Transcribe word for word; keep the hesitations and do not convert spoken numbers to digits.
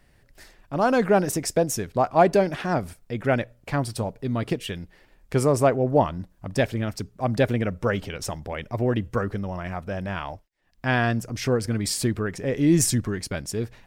And I know granite's expensive. Like, I don't have a granite countertop in my kitchen because I was like, well, one, I'm definitely gonna have to, I'm definitely going to break it at some point. I've already broken the one I have there now. And I'm sure it's going to be super, it is super expensive.